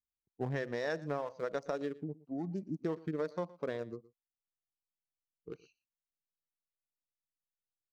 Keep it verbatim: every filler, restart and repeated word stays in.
Com remédio, não. Você vai gastar dinheiro com tudo e teu filho vai sofrendo. Poxa.